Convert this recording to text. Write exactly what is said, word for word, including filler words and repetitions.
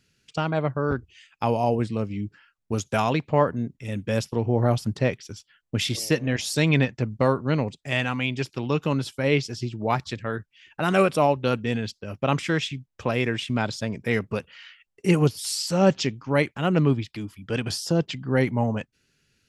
time I ever heard "I Will Always Love You" was Dolly Parton in Best Little Whorehouse in Texas, when she's sitting there singing it to Burt Reynolds. And I mean, just the look on his face as he's watching her. And I know it's all dubbed in and stuff, but I'm sure she played or she might have sang it there. But it was such a great, I know the movie's goofy, but it was such a great moment.